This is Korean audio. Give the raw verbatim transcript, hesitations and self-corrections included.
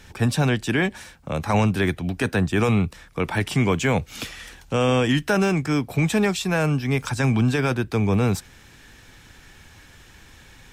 괜찮을지를 당원들에게 또 묻겠다 이제 이런 걸 밝힌 거죠. 어, 일단은 그 공천혁신안 중에 가장 문제가 됐던 거는